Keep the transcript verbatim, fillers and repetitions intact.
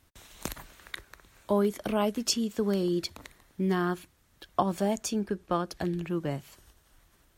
Oedd rhaid i ti ddweud nad oeddet ti'n gwybod am rhywbeth.